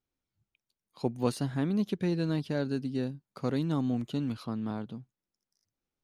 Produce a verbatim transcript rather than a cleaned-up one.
خب واسه همینه که پیدا نکرده دیگه. کارای ناممکن میخوان مردم.